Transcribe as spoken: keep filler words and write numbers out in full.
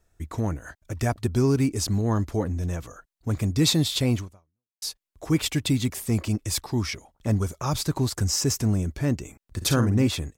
corner, adaptability is more important than ever. When conditions change without notice, quick strategic thinking is crucial. And with obstacles consistently impending, determination